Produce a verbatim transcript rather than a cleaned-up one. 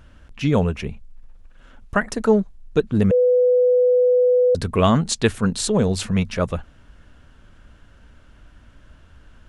Geology. Practical, but limited. At a glance, different soils from each other.